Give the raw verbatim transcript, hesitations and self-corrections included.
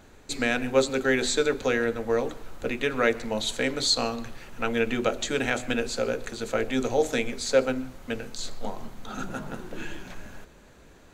Man, he wasn't the greatest zither player in the world, but he did write the most famous song, and I'm going to do about two and a half minutes of it, because if I do the whole thing, it's seven minutes long.